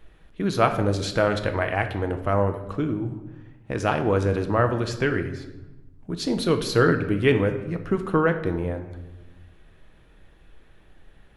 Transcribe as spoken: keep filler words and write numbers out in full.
He was often as astonished at my acumen in following a clue as I was at his marvelous theories, which seemed so absurd to begin with, yet proved correct in the end.